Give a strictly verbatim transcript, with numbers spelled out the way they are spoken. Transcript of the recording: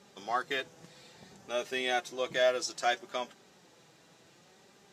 the market. Another thing you have to look at is the type of company